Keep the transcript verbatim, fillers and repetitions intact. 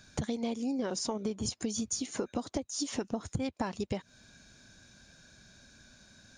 Adrénaline sont des dispositifs portatifs portés par les personnes.